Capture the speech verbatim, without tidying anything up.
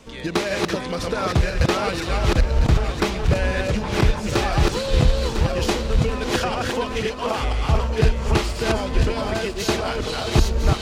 You're mad cause my style get higher. You bad, you inside. You shouldn't have been a cop, fucking hip hop. Fuck that freestyle, you better get shot.